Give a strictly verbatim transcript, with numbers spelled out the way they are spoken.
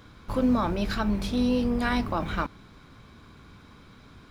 คุณหมอมีคำที่ง่ายกว่าค่ะ